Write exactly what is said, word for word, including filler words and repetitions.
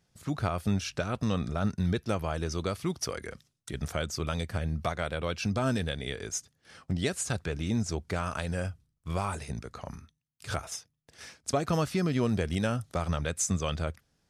Flughafen starten und landen mittlerweile sogar Flugzeuge. Jedenfalls solange kein Bagger der Deutschen Bahn in der Nähe ist. Und jetzt hat Berlin sogar eine Wahl hinbekommen. Krass. zwei Komma vier Millionen Berliner waren am letzten Sonntag